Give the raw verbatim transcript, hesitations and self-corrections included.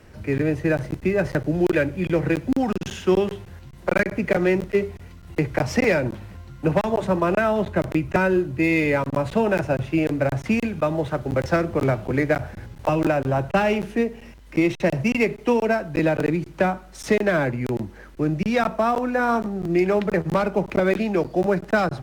que deben ser asistidas se acumulan y los recursos prácticamente escasean. Nos vamos a Manaus, capital de Amazonas, allí en Brasil. Vamos a conversar con la colega Paula Lataife, que ella es directora de la revista Scenarium. Buen día, Paula. Mi nombre es Marcos Clavelino. ¿Cómo estás?